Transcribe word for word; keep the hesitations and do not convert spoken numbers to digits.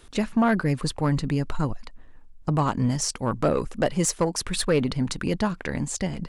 Jeff Margrave was born to be a poet, a botanist, or both, but his folks persuaded him to be a doctor instead.